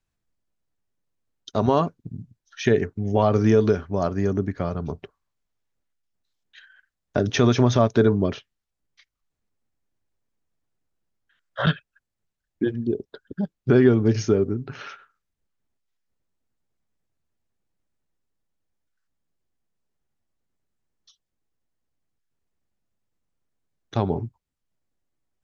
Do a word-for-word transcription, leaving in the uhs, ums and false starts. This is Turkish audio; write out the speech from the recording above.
Ama şey vardiyalı, vardiyalı bir kahraman. Yani çalışma saatlerim var. Ne görmek isterdin? Tamam.